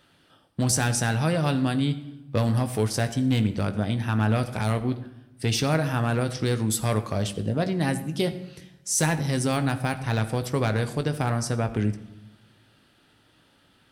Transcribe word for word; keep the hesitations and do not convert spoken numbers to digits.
مسلسل‌های آلمانی به اونها فرصتی نمیداد و این حملات قرار بود فشار حملات روی روس‌ها رو کاهش بده، ولی نزدیک صد هزار نفر تلفات رو برای خود فرانسه و بریتانیا